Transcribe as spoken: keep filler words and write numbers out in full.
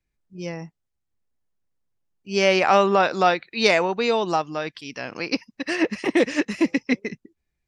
Yeah. Yeah, yeah. Oh, Lo Loki. Yeah, well, we all love Loki, don't we?